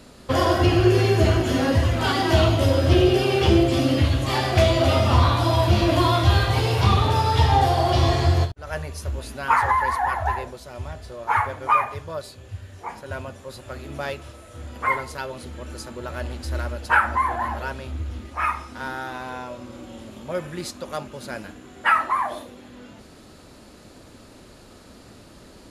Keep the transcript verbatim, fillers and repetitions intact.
Lakanits, tapos na surprise party kay Boss Amat. So happy birthday, boss. Salamat po sa pag-invite. Walang sawang suporta sa Bulacan Hits. Salamat, salamat po ng marami. Um, more bliss to come po sana.